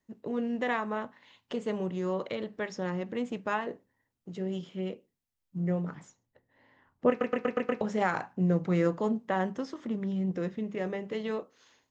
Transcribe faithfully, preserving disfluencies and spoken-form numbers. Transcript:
un drama que se murió el personaje principal, yo dije, no más. Porque, porque- porque- porque- o sea, no puedo con tanto sufrimiento. Definitivamente yo